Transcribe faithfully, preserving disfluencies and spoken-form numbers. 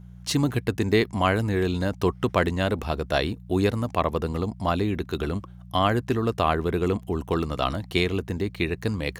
പശ്ചിമഘട്ടത്തിന്റെ മഴനിഴലിന് തൊട്ടുപടിഞ്ഞാറ് ഭാഗത്തായി ഉയർന്ന പർവതങ്ങളും മലയിടുക്കുകളും ആഴത്തിലുള്ള താഴ്വരകളും ഉൾക്കൊള്ളുന്നതാണ് കേരളത്തിന്റെ കിഴക്കൻ മേഖല.